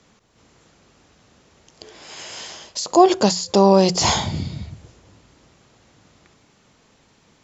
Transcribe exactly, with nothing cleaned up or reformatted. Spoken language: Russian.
сколько стоит